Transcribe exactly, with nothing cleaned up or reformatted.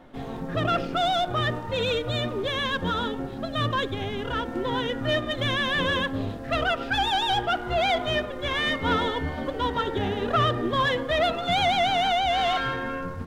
Хорошо под синим небом на моей родной земле. Хорошо под синим небом на моей родной земле.